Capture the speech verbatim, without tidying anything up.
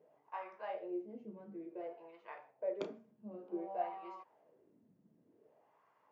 I reply in English, then she want to reply in English, right? But I don't her to reply in English.